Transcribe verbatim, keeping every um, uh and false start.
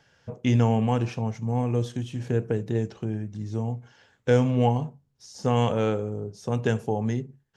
énormément de changements lorsque tu fais peut-être, euh, disons, un mois sans, euh, sans t'informer.